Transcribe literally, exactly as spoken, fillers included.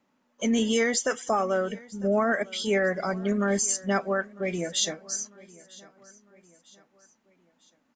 In the years that followed, Moore appeared on numerous network radio shows.